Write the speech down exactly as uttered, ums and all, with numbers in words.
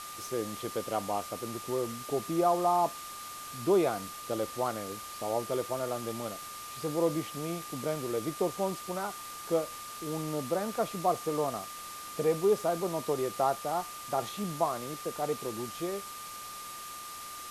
se începe treaba asta, pentru că copiii au la doi ani telefoane sau au telefoane la îndemână și se vor obișnui cu brandurile. Victor Font spunea că un brand ca și Barcelona trebuie să aibă notorietatea, dar și banii pe care îi produce